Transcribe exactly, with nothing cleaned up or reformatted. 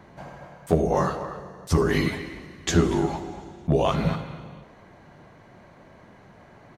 Four, three, two, one.